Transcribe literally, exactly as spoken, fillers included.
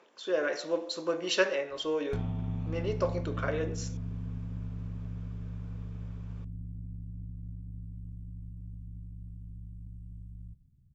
So yeah, like super, supervision, and also you mainly talking to clients.